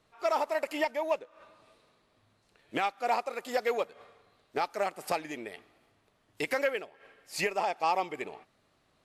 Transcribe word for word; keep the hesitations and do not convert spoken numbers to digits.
අක්කර හතරට කීයක් ගෙව්වද? මේ අක්කර හතරට කීයක් ගෙව්වද? මේ අක්කර හතරට සල්ලි දෙන්නේ නැහැ. එකඟ වෙනවා. සියයට දහයක් ආරම්භ දෙනවා.